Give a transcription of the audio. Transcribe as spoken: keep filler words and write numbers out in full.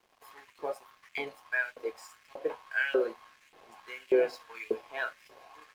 because of antibiotics taken early is dangerous for your health.